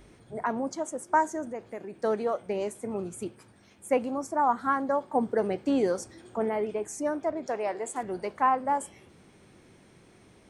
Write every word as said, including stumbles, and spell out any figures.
a muchos espacios del territorio de este municipio. Seguimos trabajando comprometidos con la Dirección Territorial de Salud de Caldas